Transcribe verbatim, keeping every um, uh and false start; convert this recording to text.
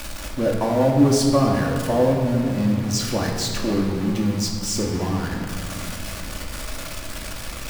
Let all who aspire follow him in his flights toward regions sublime.